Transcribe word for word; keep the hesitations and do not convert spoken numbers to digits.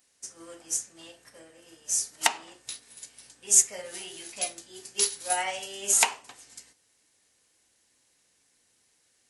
good, it's make curry, it's sweet. This curry you can eat with rice.